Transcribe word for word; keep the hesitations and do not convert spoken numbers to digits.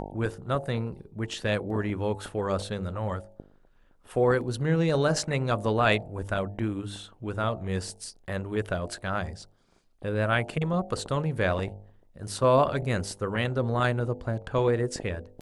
with nothing which that word evokes for us in the north, for it was merely a lessening of the light without dews, without mists, and without skies. And then I came up a stony valley, and saw against the random line of the plateau at its head